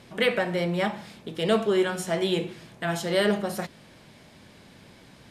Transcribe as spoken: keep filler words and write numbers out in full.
prepandemia y que no pudieron salir la mayoría de los pasajeros